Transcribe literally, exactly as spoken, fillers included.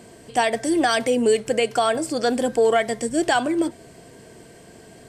தடுத்து நாட்டை மீட்பதற்கான சுதந்திர போராட்டத்துக்கு தமிழ் மக்கள்